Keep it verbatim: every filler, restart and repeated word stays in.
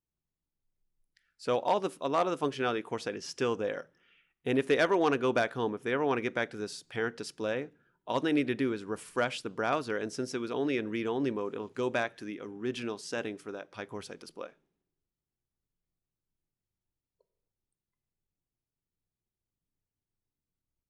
So all the a lot of the functionality of CoreSight is still there. And if they ever want to go back home, if they ever want to get back to this parent display, all they need to do is refresh the browser, and since it was only in read-only mode, it'll go back to the original setting for that PyCoreSight display.